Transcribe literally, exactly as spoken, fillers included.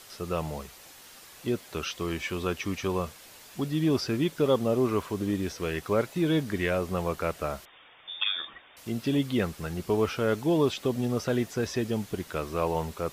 домой. «Это что еще за чучело?» – удивился Виктор, обнаружив у двери своей квартиры грязного кота. Интеллигентно, не повышая голос, чтобы не насолить соседям, приказал он коту.